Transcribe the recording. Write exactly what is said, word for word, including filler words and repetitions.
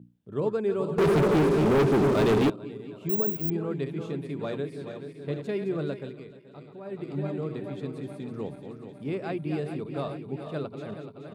రోగ నిరోధక శక్తి అనేది human immuno deficiency virus HIV వల్ల కలిగే acquired immuno deficiency syndrome AIDS యొక్క ముఖ్య లక్షణం.